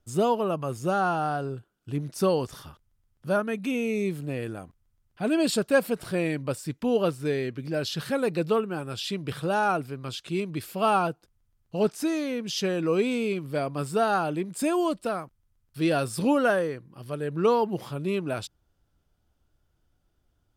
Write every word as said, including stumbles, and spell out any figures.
זור למזל למצוא אותך. והמגיב נעלם. אני משתף אתכם בסיפור הזה בגלל שחלק גדול מהאנשים בכלל ומשקיעים בפרט רוצים שאלוהים והמזל ימצאו אותם ויעזרו להם, אבל הם לא מוכנים להשתתף.